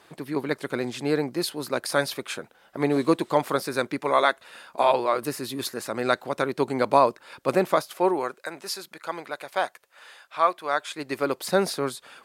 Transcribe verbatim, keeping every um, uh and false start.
point of view of electrical engineering, this was like science fiction. I mean, we go to conferences and people are like, oh, this is useless. I mean, like, what are you talking about? But then fast forward, and this is becoming like a fact. How to actually develop sensors